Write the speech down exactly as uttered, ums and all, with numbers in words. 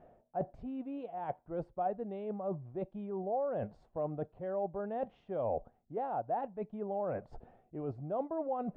a T V actress by the name of Vicki Lawrence from the Carol Burnett Show. Yeah, that Vicki Lawrence. It was number one